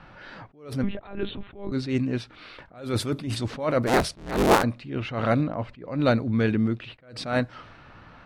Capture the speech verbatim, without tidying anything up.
wo das nämlich alles so vorgesehen ist. Also es wird nicht sofort, aber erst ein tierischer Run auf die Online-Ummeldemöglichkeit sein.